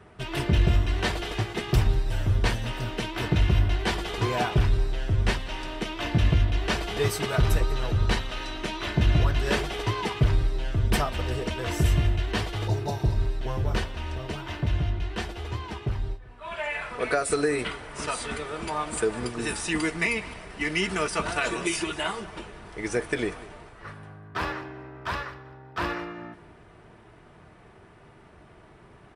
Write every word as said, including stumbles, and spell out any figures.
Yeah. Desi Rap taking over. One day, top of the hit list. Worldwide. Wakasali. See with me, you need no subtitles. Should we go down? Exactly.